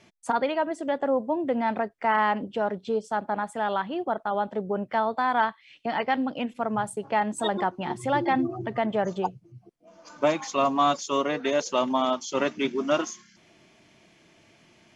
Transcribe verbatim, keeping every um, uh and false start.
Saat ini kami sudah terhubung dengan rekan Georgie Santana Silalahi, wartawan Tribun Kaltara, yang akan menginformasikan selengkapnya. Silakan rekan Georgie. Baik, selamat sore Dea, selamat sore Tribuners.